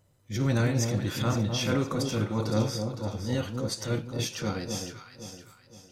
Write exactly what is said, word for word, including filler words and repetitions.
Juveniles can be found in shallow coastal waters or near coastal estuaries.